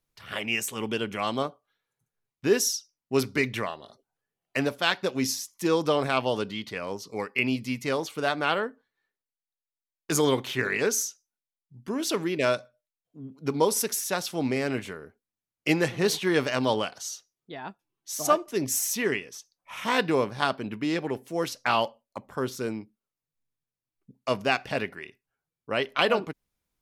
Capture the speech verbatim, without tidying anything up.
tiniest little bit of drama. This was big drama. And the fact that we still don't have all the details, or any details for that matter, is a little curious. Bruce Arena, the most successful manager in the history of M L S. Yeah. But... something serious had to have happened to be able to force out a person of that pedigree, right? I don't um,